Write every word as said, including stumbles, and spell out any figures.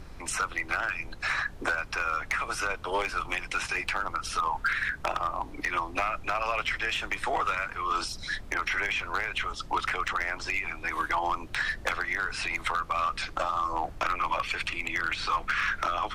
in seventy-nine that uh, Covazad boys have made it to state tournaments. So, um, you know, not not a lot of tradition before that. It was, you know, tradition rich was, was Coach Ramsey, and they were going every year, it seemed, for about, uh, I don't know, about fifteen years. So, uh,